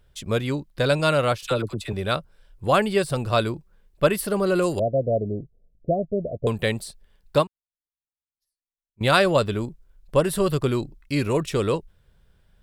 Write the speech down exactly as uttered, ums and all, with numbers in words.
మరియు తెలంగాణ రాష్ట్రాలకు చెందిన వాణిజ్య సంఘాలు, పరిశ్రమలలో వాటాదారులు, చార్టర్డ్ అకౌంటెంట్స్, కం న్యాయవాదులు, పరిశోధకులు ఈ రోడ్ షోలో